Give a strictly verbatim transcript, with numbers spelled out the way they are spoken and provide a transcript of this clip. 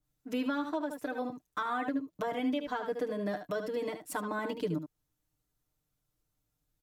വിവാഹ വസ്ത്രവും ആടും വരന്റെ ഭാഗത്തു നിന്ന് വധുവിന് സമ്മാനിക്കുന്നു.